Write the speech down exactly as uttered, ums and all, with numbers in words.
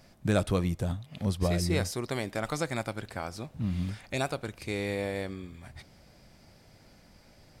della tua vita, o sbaglio? Sì, sì, assolutamente. È una cosa che è nata per caso. Mm-hmm. È nata perché